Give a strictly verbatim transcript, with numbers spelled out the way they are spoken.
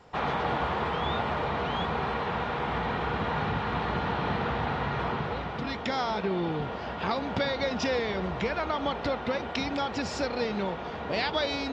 Obrigado. Há um pega em Gera na moto, Twenty Not Sereno.